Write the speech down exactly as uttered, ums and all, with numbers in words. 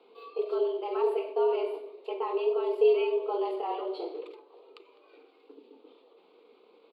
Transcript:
y con demás sectores que también coinciden con nuestra lucha.